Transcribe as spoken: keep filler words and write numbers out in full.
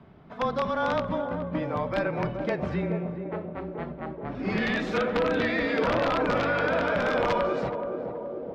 Fotografo πίνω βερμούτ και τζιν. Είσαι πολύ ωραίος.